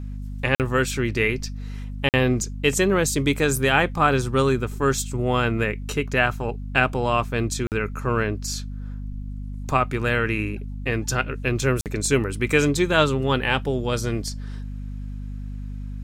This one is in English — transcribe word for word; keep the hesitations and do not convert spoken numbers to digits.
anniversary date. And it's interesting because the iPod is really the first one that kicked Apple Apple off into their current popularity in, t- in terms of consumers. Because in two thousand one, Apple wasn't